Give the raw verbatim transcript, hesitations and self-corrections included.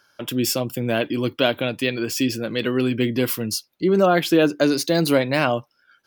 to be something that you look back on at the end of the season that made a really big difference. Even though actually as, as it stands right now,